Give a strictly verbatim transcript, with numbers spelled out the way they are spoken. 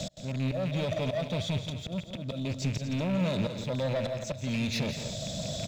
Il riaggio è colato sotto sotto dalle citellone verso la ragazza felice.